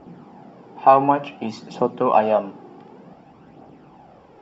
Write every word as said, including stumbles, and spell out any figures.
How much is Soto Ayam?